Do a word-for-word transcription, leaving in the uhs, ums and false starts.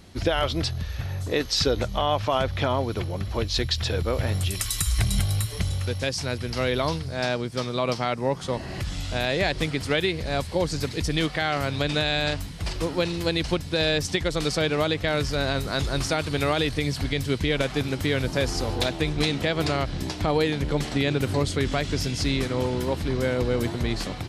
two thousand. It's an R five car with a one point six turbo engine. The testing has been very long. Uh, we've done a lot of hard work, so uh, yeah, I think it's ready. Uh, of course, it's a it's a new car, and when uh, when when you put the stickers on the side of rally cars and, and, and start them in a rally, things begin to appear that didn't appear in the test. So I think me and Kevin are, are waiting to come to the end of the first free practice and see, you know, roughly where where we can be. So.